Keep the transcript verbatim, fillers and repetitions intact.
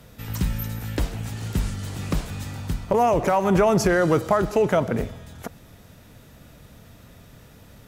Hello, Calvin Jones here with Park Tool Company.